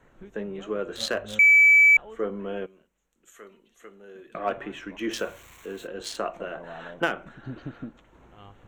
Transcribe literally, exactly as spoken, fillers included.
things where the sets from um, from from the eyepiece reducer has, has sat there. Now,